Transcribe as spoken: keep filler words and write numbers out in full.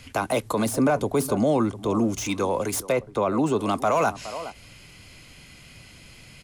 Ecco, mi è sembrato questo molto lucido rispetto all'uso di una parola